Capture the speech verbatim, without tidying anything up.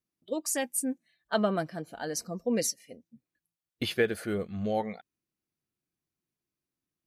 Druck setzen, aber man kann für alles Kompromisse finden. Ich werde für morgen